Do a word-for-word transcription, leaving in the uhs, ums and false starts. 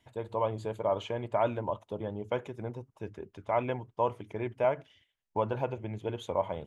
محتاج طبعًا يسافر علشان يتعلّم أكتر، يعني فكرة إن أنت ت ت تتعلّم وتطوّر في الcareer بتاعك، هو ده الهدف بالنسبة لي بصراحة يعني.